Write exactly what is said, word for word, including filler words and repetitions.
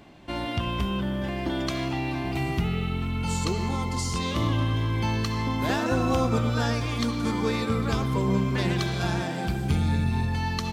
So hard to see that a woman like you could wait around for a man like me.